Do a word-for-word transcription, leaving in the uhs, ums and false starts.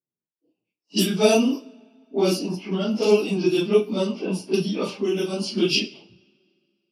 Sylvan was instrumental in the development and study of relevance logic.